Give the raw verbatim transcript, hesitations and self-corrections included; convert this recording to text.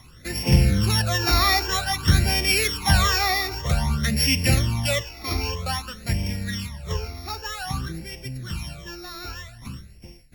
Alive for the company's life, and she don't get fooled by the factory.